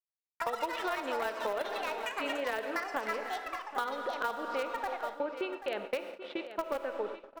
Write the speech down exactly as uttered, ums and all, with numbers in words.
অবসর নেওয়ার পর তিনি রাজস্থানের মাউন্ট আবুতে কোচিং ক্যাম্পে শিক্ষকতা করতেন।